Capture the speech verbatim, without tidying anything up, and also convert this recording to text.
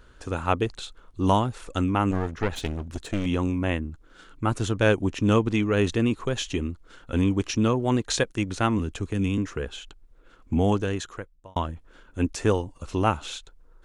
to the habits, life and manner of dressing of the two young men, matters about which nobody raised any question and in which no one except the examiner took any interest. More days crept by, until, at last,